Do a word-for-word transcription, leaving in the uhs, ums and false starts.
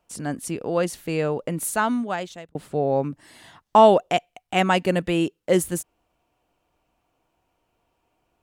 you always feel in some way, shape or form, oh, a- am I going to be, is this